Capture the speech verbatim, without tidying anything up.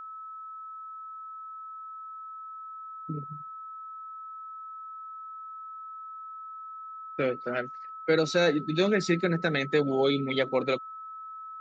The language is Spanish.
Total. Pero, o sea, yo tengo que decir que honestamente voy muy acorde